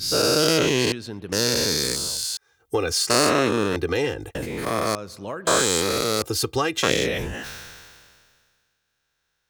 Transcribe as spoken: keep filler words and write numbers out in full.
surges in demand. When a surge in demand can cause large the supply chain.